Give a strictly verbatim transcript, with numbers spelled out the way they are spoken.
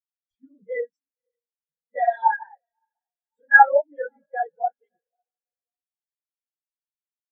to his dad. So not only are these guys watching